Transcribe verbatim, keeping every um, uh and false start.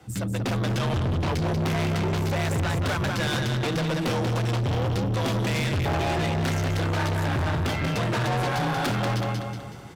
Something coming on, I won't move fast like Ramadan. You never know when it's all gone, man. It ain't the right time when I